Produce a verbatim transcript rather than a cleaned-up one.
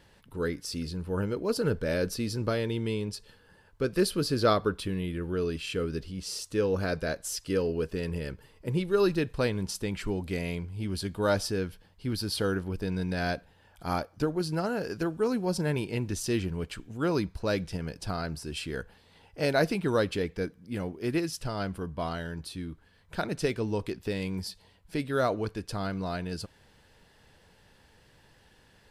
great season for him. It wasn't a bad season by any means, but this was his opportunity to really show that he still had that skill within him. And he really did play an instinctual game. He was aggressive. He was assertive within the net. Uh, there was none of, there really wasn't any indecision, which really plagued him at times this year. And I think you're right, Jake, that, you know, it is time for Bayern to kind of take a look at things, figure out what the timeline is.